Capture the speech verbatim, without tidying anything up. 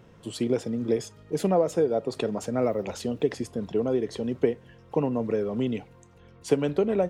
sus siglas en inglés, es una base de datos que almacena la relación que existe entre una dirección I P con un nombre de dominio. Se inventó en el año